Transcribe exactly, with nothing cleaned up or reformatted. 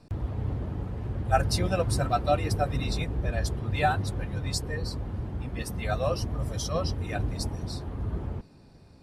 L'arxiu de l'Observatori està dirigit per a estudiants, periodistes, investigadors, professors i artistes.